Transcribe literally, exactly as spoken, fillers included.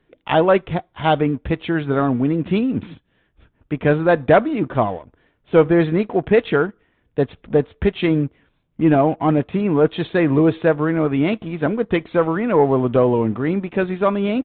I like ha- having pitchers that are on winning teams because of that W column. So if there's an equal pitcher that's that's pitching, you know, on a team, let's just say Luis Severino of the Yankees, I'm going to take Severino over Lodolo and Green because he's on the Yankees.